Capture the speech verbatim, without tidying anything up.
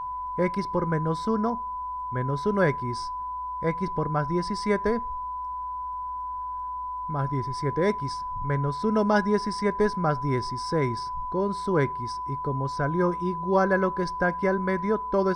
X por menos uno, menos uno x. X por más diecisiete, más diecisiete x. Menos uno más diecisiete es más dieciséis, con su x. Y como salió igual a lo que está aquí al medio, todo